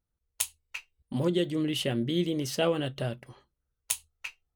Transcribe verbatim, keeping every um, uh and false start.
Moja jumlisha mbili ni sawa na tatu.